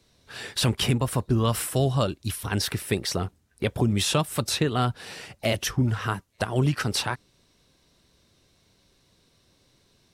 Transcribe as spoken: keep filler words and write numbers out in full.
som kæmper for bedre forhold i franske fængsler. Ja, Brune Missop fortæller, at hun har daglig kontakt